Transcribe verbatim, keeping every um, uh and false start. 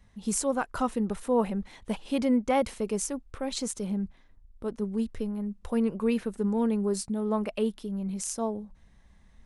He saw that coffin before him, the hidden dead figure so precious to him, but the weeping and poignant grief of the morning was no longer aching in his soul.